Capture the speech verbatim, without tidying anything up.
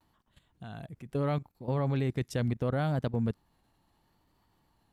Ha, kita orang orang boleh kecam kita orang ataupun bet-